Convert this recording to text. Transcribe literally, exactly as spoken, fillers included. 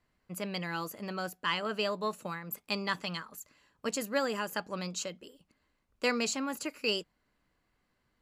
and minerals in the most bioavailable forms and nothing else, which is really how supplements should be. Their mission was to create